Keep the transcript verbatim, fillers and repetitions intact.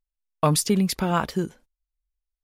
Omstillingsparathed.